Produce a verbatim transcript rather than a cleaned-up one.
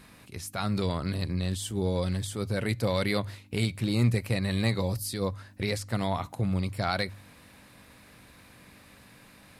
stando nel, nel, suo, nel suo territorio, e il cliente che è nel negozio riescano a comunicare.